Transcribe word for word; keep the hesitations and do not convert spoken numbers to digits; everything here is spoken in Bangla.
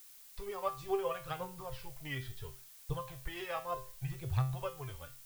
তুমি আমার জীবনে অনেক আনন্দ আর সুখ নিয়ে এসেছো। তোমাকে পেয়ে আমার নিজেকে ভাগ্যবান মনে হয়।